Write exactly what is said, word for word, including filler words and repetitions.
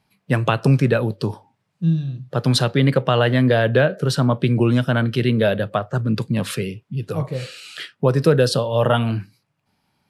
yang patung tidak utuh. Hmm. Patung sapi ini kepalanya nggak ada, terus sama pinggulnya kanan kiri nggak ada, patah, bentuknya V gitu. Okay. Waktu itu ada seorang